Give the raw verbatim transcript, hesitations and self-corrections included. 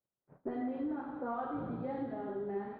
Men innan stadig igenrenne